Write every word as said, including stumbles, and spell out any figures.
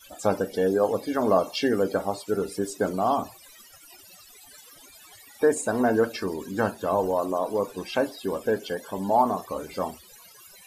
ซาจะเกยอที่จงหลอดชื่อเลยจะ hospital system เนาะแต่สังนายชูยอดจอว่าเราว่าตัวใช้หัวแต่เจคอมอนะก็จง